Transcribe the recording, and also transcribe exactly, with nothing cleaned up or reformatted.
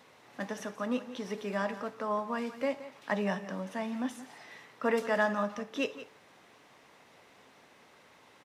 またそこに気づきがあることを覚えてありがとうございます。これからの時、